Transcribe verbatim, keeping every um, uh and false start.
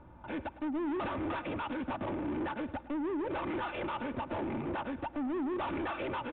Dum